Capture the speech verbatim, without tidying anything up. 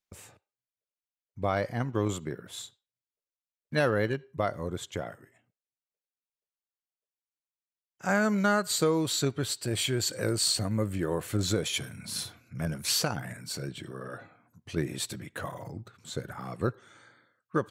by Ambrose Bierce. Narrated by Otis Jiry. I am not so superstitious as some of your physicians, men of science, as you are pleased to be called, said Haaver,